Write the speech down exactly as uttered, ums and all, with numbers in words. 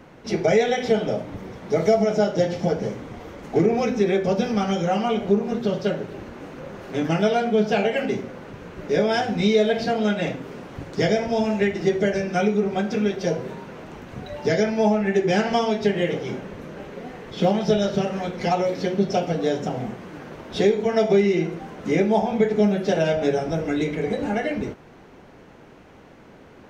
By ఎలక్షన్లో దుర్గాప్రసాద్ చచ్చిపోతే గురుమూర్తి రేపు పొద్దున్న మన గ్రామాలకు గురుమూర్తి వస్తాడు. మీ మండలానికి వస్తే అడగండి, ఏమా నీ ఎలక్షన్లోనే జగన్మోహన్ రెడ్డి చెప్పాడని నలుగురు మంత్రులు వచ్చారు. జగన్మోహన్ రెడ్డి మేనమామ వచ్చాడు ఇక్కడికి, సోమశిల స్వర్ణ కాలువకి శంకుస్థాపన చేస్తాము చేయకుండా పోయి ఏ మొహం పెట్టుకొని వచ్చారా మీరు అందరు మళ్ళీ ఇక్కడికి అడగండి.